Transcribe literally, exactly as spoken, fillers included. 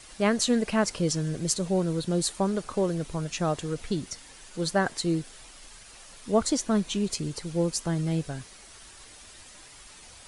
The answer in the catechism that Mister Horner was most fond of calling upon a child to repeat was that to "What is thy duty towards thy neighbour?"